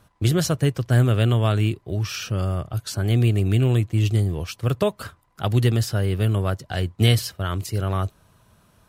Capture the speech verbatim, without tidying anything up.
My sme sa tejto téme venovali už, ak sa nemýlim, minulý týždeň vo štvrtok a budeme sa jej venovať aj dnes v rámci relácie